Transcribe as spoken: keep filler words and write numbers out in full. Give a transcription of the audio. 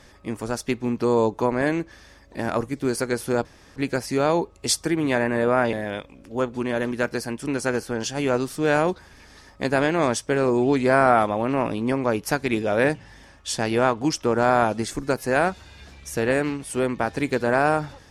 infosazpi puntu comen aurkitu dezakezu aplikazio hau, streamingaren ere bai, webgunearen bitartez entzun dezakezuen saioa duzue hau, eta beno, espero dugu ja, ba bueno, inongo aitzakirik gabe, saioa gustora disfrutatzea, zeren zuen patriketara